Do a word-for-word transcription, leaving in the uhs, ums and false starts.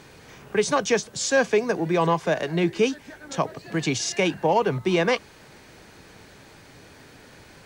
But it's not just surfing that will be on offer at Newquay. Top British skateboard and B M X